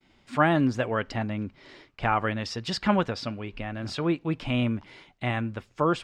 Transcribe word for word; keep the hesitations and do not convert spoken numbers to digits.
friends that were attending Calvary, and they said, just come with us some weekend. And so we, we came, and the first